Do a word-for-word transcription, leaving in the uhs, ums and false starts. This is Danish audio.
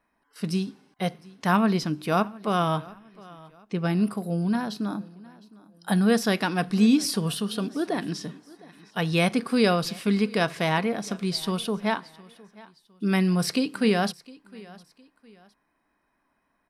Fordi at der var ligesom job, og det var inden corona og sådan noget. Og nu er jeg så i gang med at blive sosu som uddannelse. Og ja, det kunne jeg jo selvfølgelig gøre færdig, og så blive sosu her. Men måske kunne jeg også